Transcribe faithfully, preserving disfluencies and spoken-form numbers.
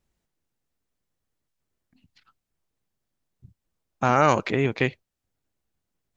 Ah, ok, ok.